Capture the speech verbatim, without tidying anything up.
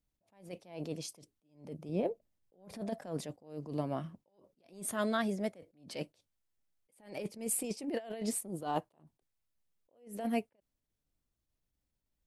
yapay zekayı geliştirdiğinde diyeyim, ortada kalacak o uygulama. O, ya insanlığa hizmet etmeyecek. Sen etmesi için bir aracısın zaten. O yüzden hakikaten